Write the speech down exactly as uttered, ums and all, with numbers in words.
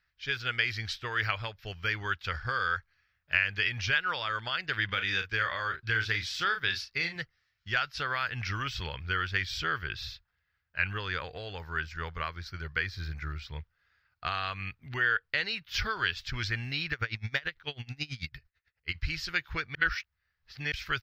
She has an amazing story how helpful they were to her. And in general, I remind everybody that there are there's a service in Yad Sarah in Jerusalem. There is a service, and really all over Israel, but obviously their base is in Jerusalem, um, where any tourist who is in need of a medical need, a piece of equipment, snips for